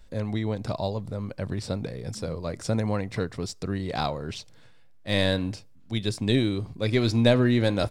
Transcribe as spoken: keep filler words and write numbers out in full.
and we went to all of them every Sunday. And so like Sunday morning church was three hours, and we just knew like it was never even a